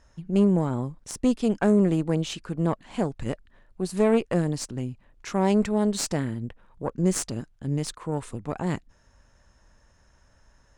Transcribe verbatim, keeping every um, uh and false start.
Meanwhile, speaking only when she could not help it, was very earnestly trying to understand what Mister and Miss Crawford were at.